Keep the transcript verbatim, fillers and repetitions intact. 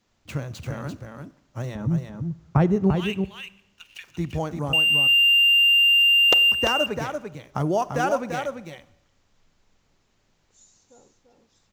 Transparent. Transparent. I am. I am. I didn't like, I didn't like the fifty-point run. run. Walked out of a game. Out of a game. I walked, I out, walked of a out of a game.